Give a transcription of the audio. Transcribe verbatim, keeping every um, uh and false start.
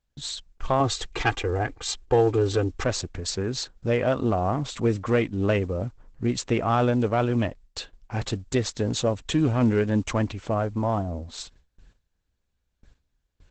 Past cataracts, boulders, and precipices, they at last, with great labour, reached the island of Allumette, at a distance of two hundred and twenty-five miles.